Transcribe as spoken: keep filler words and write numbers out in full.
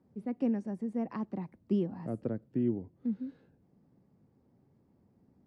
Esa que nos hace ser atractivas. Atractivo. Uh-huh.